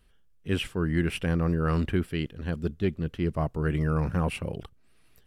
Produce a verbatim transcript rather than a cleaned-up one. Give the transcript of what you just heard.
is for you to stand on your own two feet and have the dignity of operating your own household.